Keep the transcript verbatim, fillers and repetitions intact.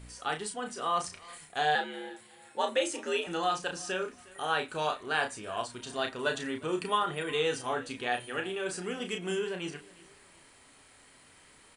I just want to ask, um, well, basically, in the last episode, I caught Latios, which is like a legendary Pokemon. Here it is, hard to get. He already knows some really good moves, and he's